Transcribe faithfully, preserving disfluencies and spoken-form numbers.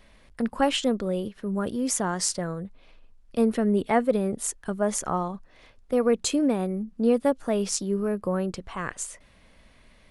Unquestionably, from what you saw, Stone, and from the evidence of us all, there were two men near the place you were going to pass.